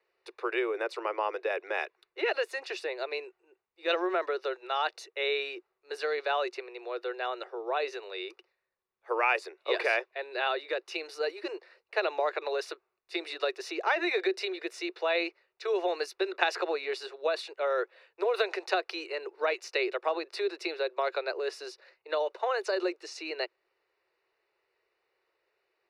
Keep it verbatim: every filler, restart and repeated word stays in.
to Purdue, and that's where my mom and dad met. Yeah, that's interesting. I mean, you got to remember they're not a Missouri Valley team anymore. They're now in the Horizon League. Horizon, okay. Yes. And now you got teams that you can kind of mark on the list of teams you'd like to see. I think a good team you could see play, two of them, it's been the past couple of years, is Western or Northern Kentucky and Wright State. They're probably two of the teams I'd mark on that list as, you know, opponents I'd like to see in that.